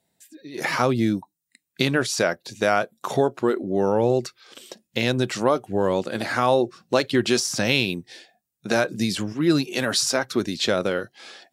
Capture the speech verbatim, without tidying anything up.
how you intersect that corporate world and the drug world, and how, like you're just saying, that these really intersect with each other.